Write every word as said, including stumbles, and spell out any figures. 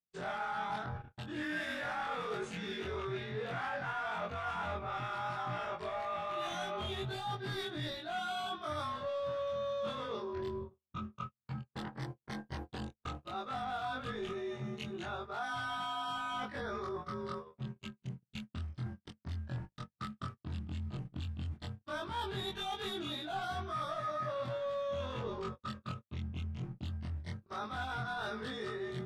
ìyá òsì òye alábàámà bọ̀. Èmi tó bí mi lọ́mọ o. Bàbá mi làbá kẹ́ o. Màmá mi tó bí mi lọ́mọ o. Màmá mi.